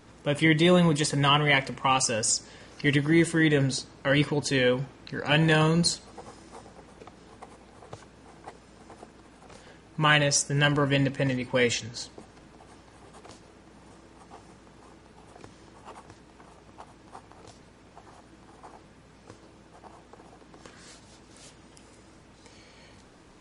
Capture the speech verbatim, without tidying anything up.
But if you're dealing with just a non-reactive process, your degree of freedoms are equal to your unknowns minus the number of independent equations.